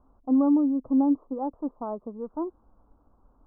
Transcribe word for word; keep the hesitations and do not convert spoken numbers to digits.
And when will you commence the exercise of your function?